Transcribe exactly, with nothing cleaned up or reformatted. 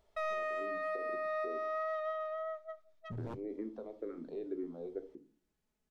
يعني انت مثلا ايه اللي بيميزك فيه؟